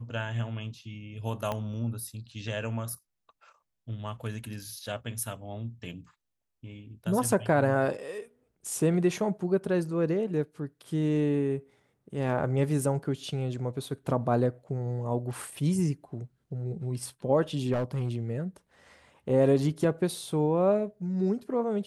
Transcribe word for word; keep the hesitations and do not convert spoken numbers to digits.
para realmente rodar o mundo, assim, que já era uma, uma coisa que eles já pensavam há um tempo. E tá sendo Nossa, bem legal. cara, é, você me deixou uma pulga atrás da orelha, porque é, a minha visão que eu tinha de uma pessoa que trabalha com algo físico, um, um esporte de alto rendimento, era de que a pessoa muito provavelmente